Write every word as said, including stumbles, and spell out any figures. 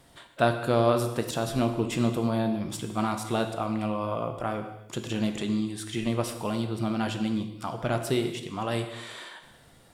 tak teď třeba jsem měl klučinu, tomu je nevím, jestli dvanáct let a měl právě přetržený přední skřížený vaz v koleni, to znamená, že není na operaci, ještě malej.